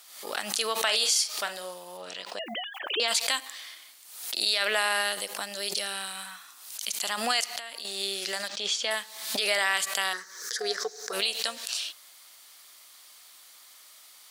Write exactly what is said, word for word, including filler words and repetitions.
antiguo país, cuando recuerda Riasca, y habla de cuando ella estará muerta y la noticia llegará hasta su viejo pueblito.